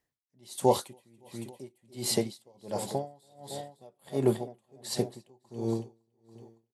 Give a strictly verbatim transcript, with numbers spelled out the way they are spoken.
L'histoire que tu, tu étudies, c'est l'histoire de la France. Après, le bon truc, c'est plutôt que